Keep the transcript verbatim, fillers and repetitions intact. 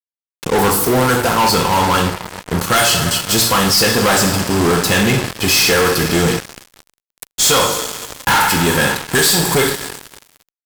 to over four hundred thousand online impressions just by incentivizing people who are attending to share what they're doing. So, after the event, here's some quick